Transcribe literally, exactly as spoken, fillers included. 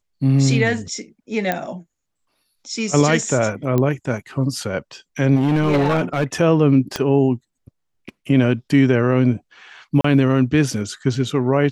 Mm. She does, she, you know, she's I like just, that. I like that concept. And you know yeah. what? I tell them to all, you know, do their own, mind their own business, because as a writer,